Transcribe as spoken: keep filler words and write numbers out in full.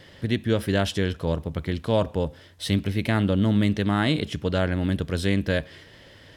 per di più affidarsi del corpo, perché il corpo, semplificando, non mente mai e ci può dare nel momento presente